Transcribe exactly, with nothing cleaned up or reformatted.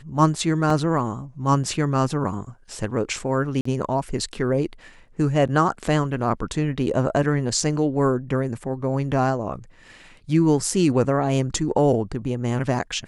Monsieur Mazarin, Monsieur Mazarin, said Rochefort, leading off his curate, who had not found an opportunity of uttering a single word during the foregoing dialogue. You will see whether I am too old to be a man of action.